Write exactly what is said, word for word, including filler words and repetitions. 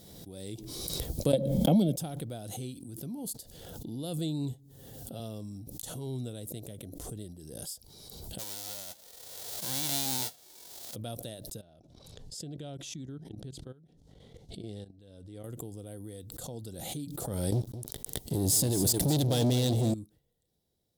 way. But I'm going to talk about hate with the most loving um, tone that I think I can put into this. I was uh, reading about that uh, synagogue shooter in Pittsburgh, and uh, the article that I read called it a hate crime, and it said it was committed by a man who